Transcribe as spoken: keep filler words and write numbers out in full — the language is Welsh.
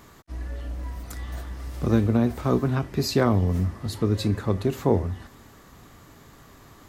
Byddai'n gwneud pawb yn hapus iawn os byddai ti'n codi'r ffôn.